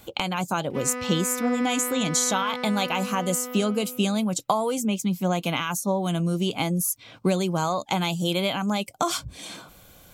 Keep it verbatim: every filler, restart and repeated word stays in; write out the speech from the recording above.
And I thought it was paced really nicely and shot. And like, I had this feel good feeling, which always makes me feel like an asshole when a movie ends really well. And I hated it. I'm like, oh,